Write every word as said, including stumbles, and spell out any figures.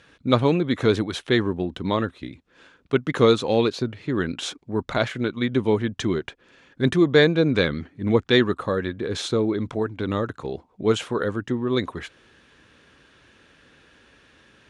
not only because it was favorable to monarchy, but because all its adherents were passionately devoted to it, and to abandon them in what they regarded as so important an article was forever to relinquish.